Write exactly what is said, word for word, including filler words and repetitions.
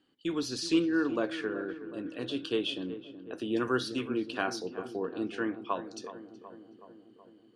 He was a senior lecturer in education at the University of Newcastle before entering politics.